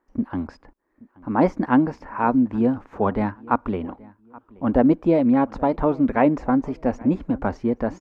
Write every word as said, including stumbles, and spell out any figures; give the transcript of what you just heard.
Angst? Am meisten Angst haben wir vor der Ablehnung. Und damit dir im Jahr zweitausenddreiundzwanzig das nicht mehr passiert, dass